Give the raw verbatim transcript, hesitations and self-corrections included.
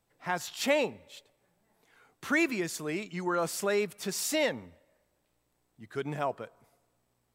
has changed. Previously, you were a slave to sin. You couldn't help it.